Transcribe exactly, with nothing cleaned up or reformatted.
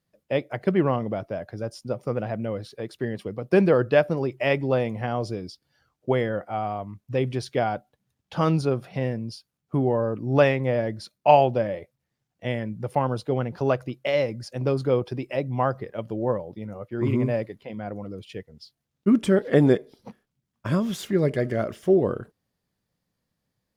egg, I could be wrong about that because that's something that I have no ex- experience with. But then there are definitely egg-laying houses where um, they've just got tons of hens who are laying eggs all day, and the farmers go in and collect the eggs, and those go to the egg market of the world. You know, if you're mm-hmm. eating an egg, it came out of one of those chickens. Who tur- and the, I almost feel like I got four.